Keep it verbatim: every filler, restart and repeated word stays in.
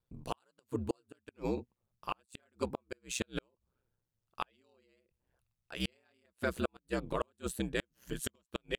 భారత ఫుట్బాల్ జట్టును ఆసియాడ్కు పంపే విషయంలో ఐఓఏ, ఏఐఎఫ్ఎఫ్ల మధ్య గొడవ చూస్తుంటే విసుగొస్తుంది.